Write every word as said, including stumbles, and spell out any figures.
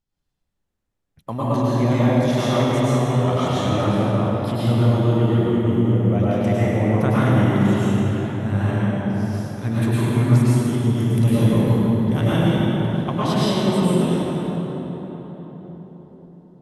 Ama d- diğer dışarıdan insanlar var şimdi biraz daha kindalar olabiliyor bilmiyorum. Belki tek ortak yemiyordur. Ee, Hani çok humanist bir yapıda yok. Yani ama şey olmaz olur.